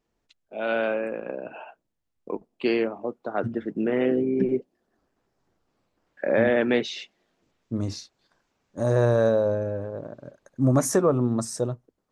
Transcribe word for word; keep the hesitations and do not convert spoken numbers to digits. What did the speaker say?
آه... اوكي، هحط حد في دماغي. آه ماشي. ماشي. آه ممثل ولا ممثلة؟